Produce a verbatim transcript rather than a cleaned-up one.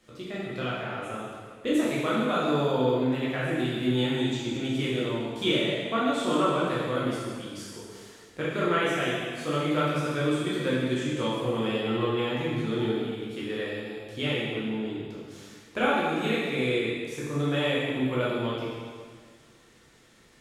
Ottica in tutta la casa. Pensa che quando vado nelle case dei, dei miei amici che mi chiedono chi è, quando sono a volte ancora mi stupisco. Perché ormai, sai, sono abituato a saperlo subito dal videocitofono e non ho neanche bisogno di chiedere chi è in quel momento. Però devo dire che secondo me comunque la domotica